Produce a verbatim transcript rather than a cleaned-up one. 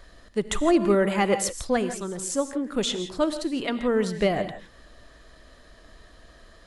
The toy bird had its place on a silken cushion close to the Emperor's bed.